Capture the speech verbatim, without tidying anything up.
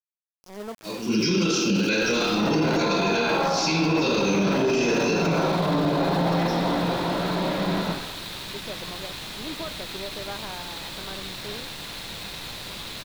El conjunt es completa amb una cavalera, símbol de la dramaturgia teatral. No importa si vos te vas a tomar un té.